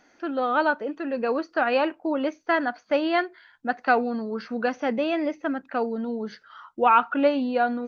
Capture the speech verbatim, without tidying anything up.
أنتم اللي غلط، أنتم اللي جوّزتوا عيالكم لسه نفسيًا ما اتكوّنوش، وجسديًا لسه ما اتكوّنوش، وعقليًا